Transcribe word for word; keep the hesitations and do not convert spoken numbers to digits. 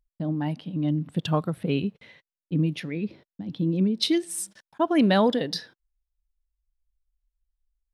filmmaking and photography, imagery, making images, probably melded.